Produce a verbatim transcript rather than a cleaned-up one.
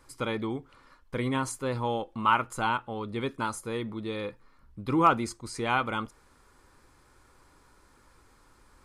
stredu trinásteho marca o devätnástej bude druhá diskusia v rámci